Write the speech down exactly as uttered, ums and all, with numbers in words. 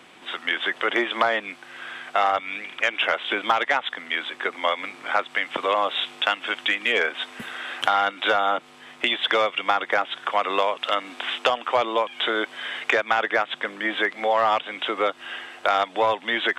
of music, but his main um, interest is Madagascan music at the moment, has been for the last ten, fifteen years. And uh, he used to go over to Madagascar quite a lot, and done quite a lot to get Madagascan music more out into the um, world music